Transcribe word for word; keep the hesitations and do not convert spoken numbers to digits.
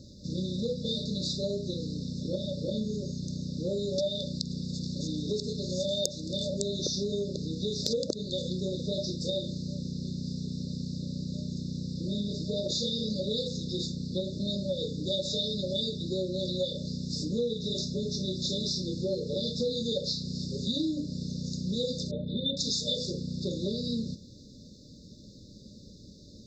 When you look back in the scope and wonder where you're at, and you look at the mirage and not really sure, you're just hoping that you're going to catch a tape. And then if you got a shot on the left, you just go one way. If you got a shot on the right, you go one way. You're really just virtually chasing the goal. But I'll tell you this, if you make a conscious effort to learn